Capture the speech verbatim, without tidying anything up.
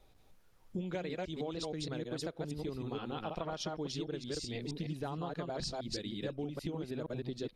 Ungarelli vuole esprimere questa condizione umana attraverso poesie brevissime, utilizzando anche versi liberi, l'abolizione della palleggiatura